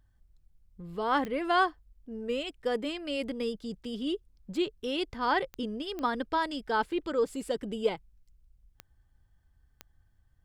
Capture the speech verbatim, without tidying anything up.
वाह् रे वाह्! में कदें मेद नेईं कीती ही जे एह् थाह्‌र इन्नी मनभानी कॉफी परोसी सकदी ऐ।